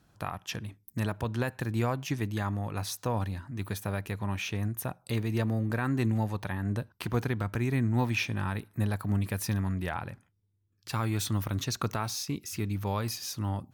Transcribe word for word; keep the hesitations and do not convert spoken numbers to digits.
portarceli. Nella podletter di oggi vediamo la storia di questa vecchia conoscenza e vediamo un grande nuovo trend che potrebbe aprire nuovi scenari nella comunicazione mondiale. Ciao, io sono Francesco Tassi, C E O di Voice, sono